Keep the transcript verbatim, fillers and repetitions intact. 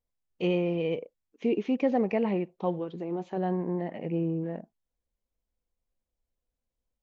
إيه، في في كذا مجال هيتطور، زي مثلا ال...